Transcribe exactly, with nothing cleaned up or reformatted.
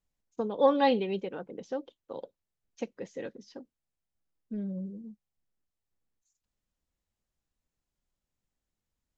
そのオンラインで見てるわけでしょ、きっと。チェックしてるわけでしょ。うん。